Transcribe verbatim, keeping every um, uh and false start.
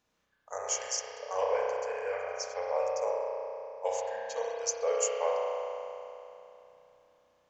Anschließend arbeitete er als Verwalter auf Gütern des Deutschbad.